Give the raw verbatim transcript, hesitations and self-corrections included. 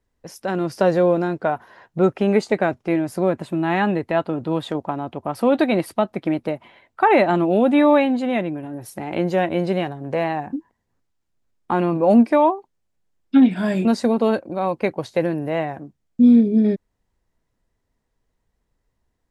スあの、スタジオをなんか、ブッキングしてからっていうのをすごい私も悩んでて、あとどうしようかなとか、そういう時にスパッて決めて、彼、あの、オーディオエンジニアリングなんですね。エンジニア、エンジニアなんで、あの、音響はいはい。の仕事が結構してるんで、うんうん。